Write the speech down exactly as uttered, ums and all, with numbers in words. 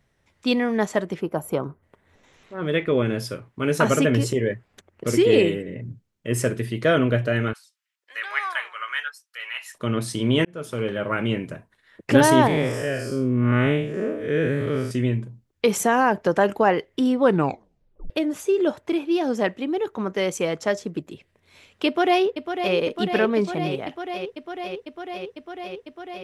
tienen una certificación. Ah, mirá qué bueno eso. Bueno, esa parte Así me que sirve, sí, porque el certificado nunca está de más. Demuestra que por lo menos tenés conocimiento sobre la herramienta. No significa claro, conocimiento. exacto, tal cual. Y bueno, en sí los tres días, o sea, el primero es como te decía, de ChatGPT, que por ahí, eh, y Prompt Engineer.